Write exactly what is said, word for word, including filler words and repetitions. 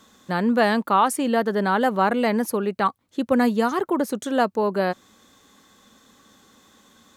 நண்பன் காசு இல்லாததுனால வரலன்னு சொல்லிட்டான். இப்போ நான் யார் கூட சுற்றுலா போக?